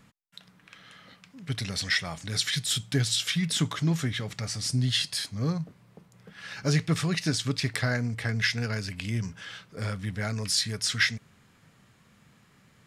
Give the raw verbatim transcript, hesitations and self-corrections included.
Bitte lass ihn schlafen. Der ist viel zu, der ist viel zu knuffig, auf das es nicht, ne? Also ich befürchte, es wird hier kein, keine Schnellreise geben. Äh, wir werden uns hier zwischen